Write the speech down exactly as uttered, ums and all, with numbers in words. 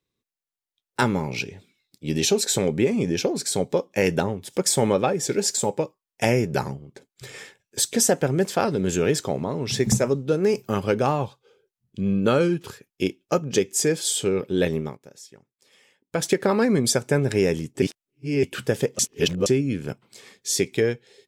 à manger. Il y a des choses qui sont bien et des choses qui sont pas aidantes. C'est pas qu'elles sont mauvaises, c'est juste qu'elles sont pas aidantes. Ce que ça permet de faire, de mesurer ce qu'on mange, c'est que ça va te donner un regard neutre et objectif sur l'alimentation. Parce qu'il y a quand même une certaine réalité qui est tout à fait objective, c'est que